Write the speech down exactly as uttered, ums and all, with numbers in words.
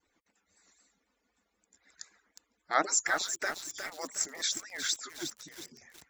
а расскажи такие вот смешные штуки.